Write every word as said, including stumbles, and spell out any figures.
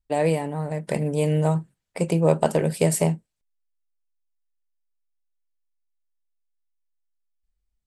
la vida, ¿no? Dependiendo qué tipo de patología sea.